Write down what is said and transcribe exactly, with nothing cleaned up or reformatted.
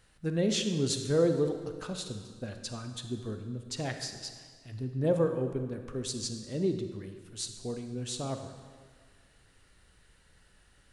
The nation was very little accustomed at that time to the burden of taxes, and had never opened their purses in any degree for supporting their sovereign.